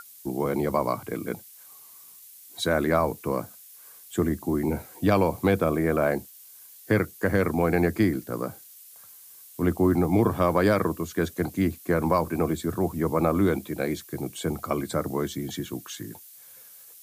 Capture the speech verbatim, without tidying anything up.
luoen ja vavahdellen. Sääli autoa. Se oli kuin jalo metallieläin, herkkä, hermoinen ja kiiltävä. Oli kuin murhaava jarrutus kesken kiihkeän vauhdin olisi ruhjovana lyöntinä iskenyt sen kallisarvoisiin sisuksiin.